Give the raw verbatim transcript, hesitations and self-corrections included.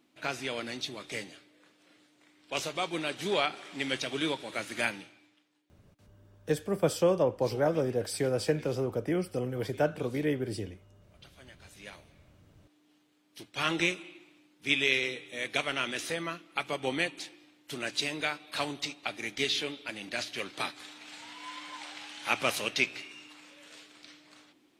kazi ya wananchi wa Kenya, kwa sababu najua nimechaguliwa kwa kazi gani. És professor del postgrau de Direcció de Centres Educatius de la Universitat Rovira i Virgili. Watafanya kazi yao. Tupange vile eh, governor amesema hapa Bomet tunajenga County Aggregation and Industrial Park hapa Sotik.